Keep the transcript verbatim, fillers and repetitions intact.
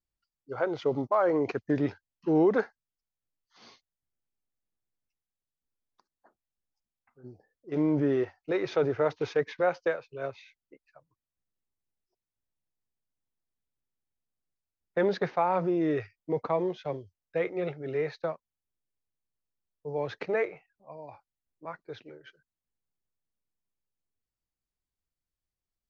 Johannes Åbenbaringen, kapitel otte. Men inden vi læser de første seks vers der, så lad os bede sammen. Himmelske Far, vi må komme, som Daniel vi læste om, på vores knæ og magtesløse.